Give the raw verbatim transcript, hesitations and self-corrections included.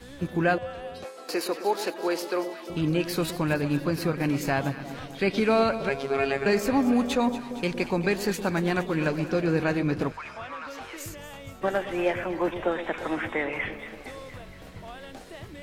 vinculado proceso por secuestro y nexos con la delincuencia organizada. Regidora, regidora, le agradecemos mucho el que converse esta mañana con el auditorio de Radio Metrópoli. Buenos días, un gusto estar con ustedes.